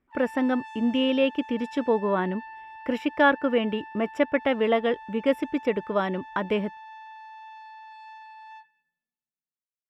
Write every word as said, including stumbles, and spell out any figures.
പ്രസംഗം ഇന്ത്യയിലേക്ക് തിരിച്ചു പോകുവാനും കൃഷിക്കാർക്കുവേണ്ടി മെച്ചപ്പെട്ട വിളകൾ വികസിപ്പിച്ചെടുക്കുവാനും അദ്ദേഹം